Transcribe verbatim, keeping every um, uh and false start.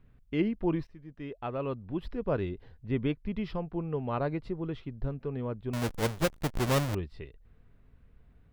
এই পরিস্থিতিতে আদালত বুঝতে পারে যে ব্যক্তিটি সম্পূর্ণ মারা গেছে বলে সিদ্ধান্ত নেওয়ার জন্য পর্যাপ্ত প্রমাণ রয়েছে।